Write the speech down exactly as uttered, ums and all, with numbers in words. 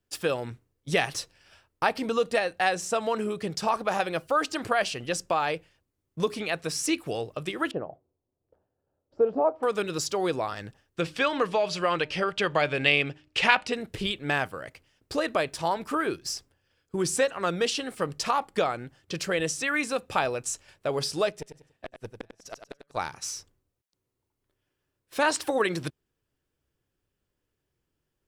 film yet, I can be looked at as someone who can talk about having a first impression just by looking at the sequel of the original. So to talk further into the storyline, the film revolves around a character by the name Captain Pete Maverick, played by Tom Cruise, who was sent on a mission from Top Gun to train a series of pilots that were selected as the best of their class. Fast forwarding to the